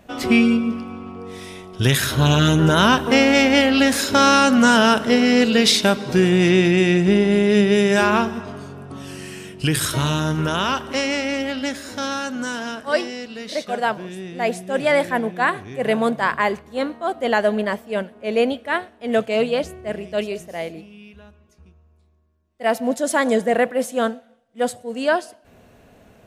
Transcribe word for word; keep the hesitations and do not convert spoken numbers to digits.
לך נאה, לך נאה לשבח, לך נאה, לך נאה. Hoy recordamos la historia de Hanukkah que remonta al tiempo de la dominación helénica en lo que hoy es territorio israelí. Tras muchos años de represión, los judíos